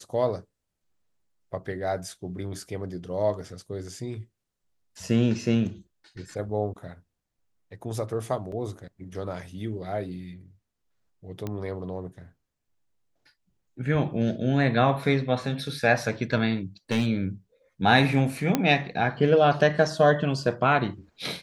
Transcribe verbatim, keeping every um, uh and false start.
escola pra pegar, descobrir um esquema de droga, essas coisas assim. Sim, sim. Isso é bom, cara. É com uns atores famosos, cara. O Jonah Hill lá e outro eu não lembro o nome, cara. Viu? Um, um legal que fez bastante sucesso aqui também. Tem mais de um filme, é aquele lá Até que a Sorte Nos Separe.